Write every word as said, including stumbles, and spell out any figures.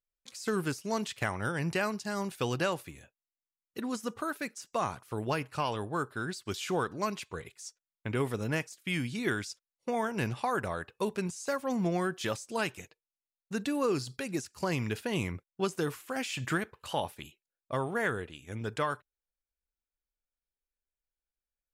service lunch counter in downtown Philadelphia. It was the perfect spot for white-collar workers with short lunch breaks, and over the next few years, Horn and Hardart opened several more just like it. The duo's biggest claim to fame was their fresh drip coffee, a rarity in the dark